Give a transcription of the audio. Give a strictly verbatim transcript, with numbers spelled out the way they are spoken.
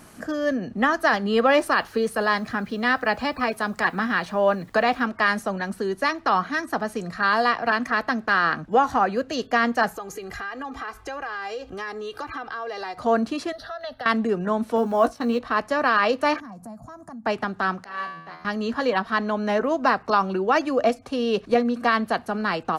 ขึ้นนอกจากนี้บริษัทฟรีสแลนด์คัมพีนาประเทศไทยจำกัดมหาชนก็ได้ทำการส่งหนังสือแจ้งต่อห้างสรรพสินค้าและร้านค้าต่างๆว่าขอยุติการจัดส่งสินค้านมพาสเจอร์ไรส์งานนี้ก็ทำเอาหลายๆคนที่ชื่นชอบในการดื่มนมโฟร์โมสชนิดพาสเจอร์ไรส์ใจหายใจคว่ำกันไปตามๆกันแต่ทางนี้ผลิตภัณฑ์นมในรูปแบบกล่องหรือว่า ยู เอส ที ยังมีการจัดจำหน่ายต่อ